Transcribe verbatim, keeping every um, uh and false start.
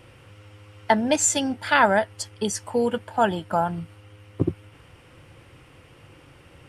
A missing parrot is called a polygon.